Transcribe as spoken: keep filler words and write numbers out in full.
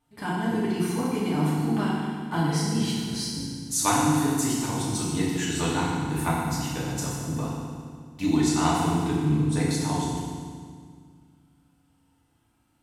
Amerikaner über die Vorgänge auf Kuba alles nicht wussten. zweiundvierzigtausend sowjetische Soldaten befanden sich bereits auf Kuba. Die U S A vermuteten sechstausend.